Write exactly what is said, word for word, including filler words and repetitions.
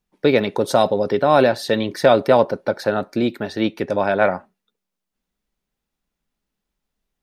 Põgenikud saabuvad Itaaliasse ning sealt jaotatakse nad liikmesriikide vahel ära.